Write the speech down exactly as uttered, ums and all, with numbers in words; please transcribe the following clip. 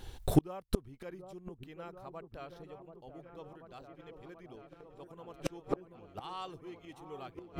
ক্ষুধার্ত ভিখারির জন্য কেনা খাবারটা সে যখন অবজ্ঞা ভরে ডাস্টবিনে ফেলে দিল, তখন আমার চোখ লাল হয়ে গিয়েছিল রাগে।